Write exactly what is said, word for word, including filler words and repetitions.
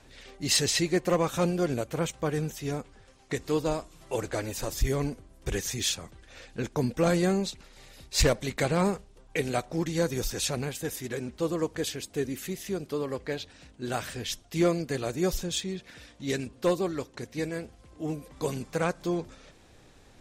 Y se sigue trabajando en la transparencia que toda organización precisa. El compliance se aplicará en la curia diocesana, es decir, en todo lo que es este edificio, en todo lo que es la gestión de la diócesis y en todos los que tienen un contrato